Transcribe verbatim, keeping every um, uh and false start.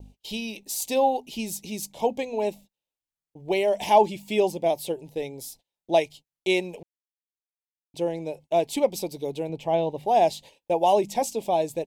he still, he's, he's coping with where, how he feels about certain things. Like in, during the, uh, two episodes ago, during the trial of the Flash, that while he testifies that